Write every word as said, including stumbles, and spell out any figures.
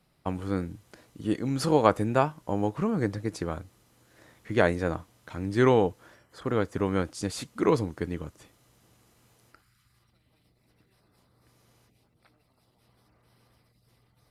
아, 무슨 이게 음소거가 된다? 어, 뭐 그러면 괜찮겠지만 그게 아니잖아. 강제로 소리가 들어오면 진짜 시끄러워서 못 견딜 것 같아.